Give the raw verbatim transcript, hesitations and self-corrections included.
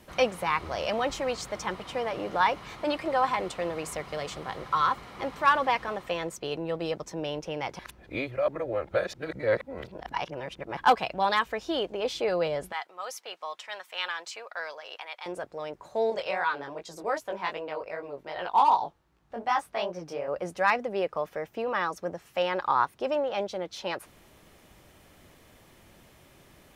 Exactly. And once you reach the temperature that you'd like, then you can go ahead and turn the recirculation button off and throttle back on the fan speed, and you'll be able to maintain that temperature. Okay, well now for heat, the issue is that most people turn the fan on too early and it ends up blowing cold air on them, which is worse than having no air movement at all. The best thing to do is drive the vehicle for a few miles with the fan off, giving the engine a chance